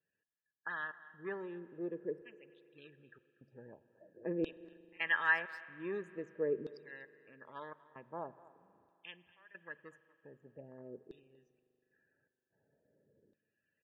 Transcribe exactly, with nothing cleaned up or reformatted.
uh, really ludicrous things, and she gave me great material. I mean, and I use this great material in all of my books. And part of what this book is about is